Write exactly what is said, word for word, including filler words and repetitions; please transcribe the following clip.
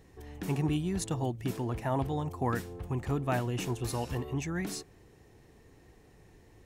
and can be used to hold people accountable in court when code violations result in injuries,